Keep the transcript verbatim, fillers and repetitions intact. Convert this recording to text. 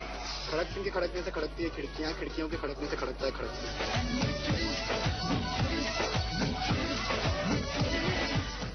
खड़कने के खड़कने से खड़कती है खिड़कियां, खिड़कियों के खड़कने से खड़कता है खड़कती है।